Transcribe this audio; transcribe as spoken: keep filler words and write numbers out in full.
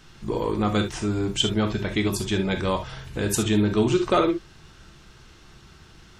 bo nawet przedmioty takiego codziennego, codziennego użytku, ale